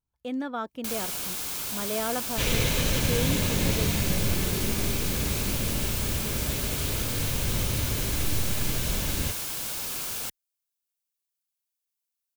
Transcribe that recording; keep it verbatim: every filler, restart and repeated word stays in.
എന്ന വാക്കിന്റെ അർത്ഥം മലയാള ഭാഷയിൽ തേനീക്കുട്ടികൾ